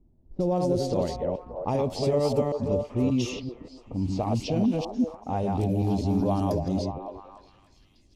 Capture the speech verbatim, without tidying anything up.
So what's the story here? I observed the previous consumption. I've been using one of these